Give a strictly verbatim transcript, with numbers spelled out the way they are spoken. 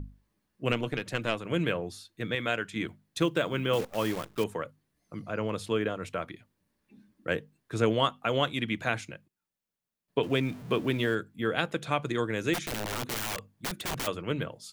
when I'm looking at ten thousand windmills, it may matter to you. Tilt that windmill all you want. Go for it. I'm, I don't want to slow you down or stop you, right? Because I want I want you to be passionate. But when but when you're you're at the top of the organization, you have ten thousand windmills.